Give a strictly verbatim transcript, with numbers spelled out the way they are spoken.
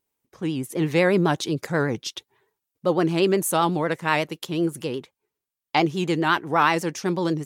pleased and very much encouraged. But when Haman saw Mordecai at the king's gate, and he did not rise or tremble in his